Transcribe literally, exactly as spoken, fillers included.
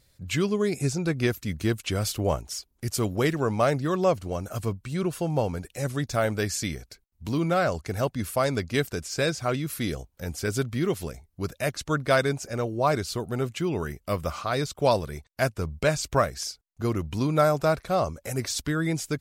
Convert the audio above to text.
Jewelry isn't a gift you give just once. It's a way to remind your loved one of a beautiful moment every time they see it. Blue Nile can help you find the gift that says how you feel and says it beautifully, with expert guidance and a wide assortment of jewelry of the highest quality at the best price. Go to Blue Nile dot com and experience the